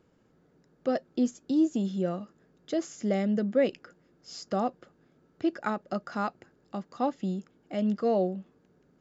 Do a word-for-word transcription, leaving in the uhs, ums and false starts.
But it's easy here, just slam the brake, stop, pick up A cup of coffee and go.